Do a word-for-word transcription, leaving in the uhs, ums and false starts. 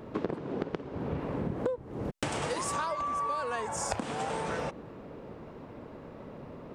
It's hot with these spotlights.